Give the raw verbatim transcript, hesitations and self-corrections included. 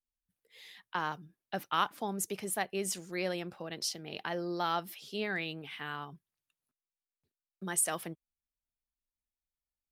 um, of art forms because that is really important to me. I love hearing how myself and